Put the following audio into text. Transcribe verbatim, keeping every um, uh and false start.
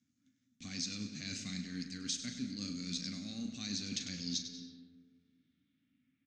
Paizo, Pathfinder, their respective logos, and all Paizo titles